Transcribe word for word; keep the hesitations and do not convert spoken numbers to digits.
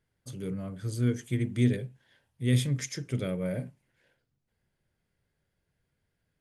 hatırlıyorum abi. Hızlı ve Öfkeli biri. Yaşım küçüktü daha baya.